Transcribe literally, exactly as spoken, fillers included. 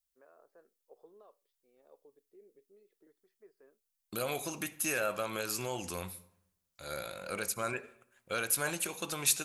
Ya sen okulu ne yapmıştın ya? Okul bitti mi? Bitmiş, bitmiş miydi senin? Benim okul bitti ya. Ben mezun oldum. Ee, öğretmenlik öğretmenlik okudum işte.